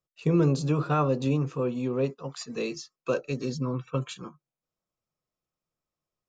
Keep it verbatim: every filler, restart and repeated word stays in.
Humans do have a gene for urate oxidase, but it is non-functional.